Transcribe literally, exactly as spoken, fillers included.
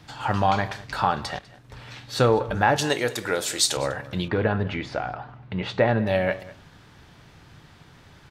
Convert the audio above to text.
harmonic content. So imagine that you're at the grocery store and you go down the juice aisle and you're standing there